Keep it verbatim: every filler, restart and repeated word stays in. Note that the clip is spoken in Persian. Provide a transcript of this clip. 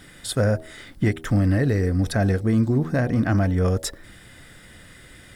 و یک تونل متعلق به این گروه در این عملیات